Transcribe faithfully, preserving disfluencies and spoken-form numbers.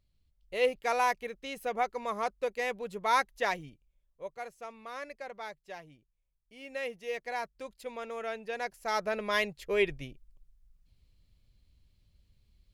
एहि कलाकृतिसभक महत्वकेँ बुझबाक चाही, ओकर सम्मान करबाक चाही, ई नहि जे एकरा तुच्छ मनोरञ्जनक साधन मानि छोड़ि दी।